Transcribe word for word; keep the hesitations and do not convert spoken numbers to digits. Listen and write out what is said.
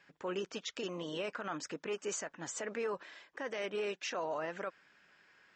politički ni ekonomski pritisak na Srbiju kada je riječ o Evropi.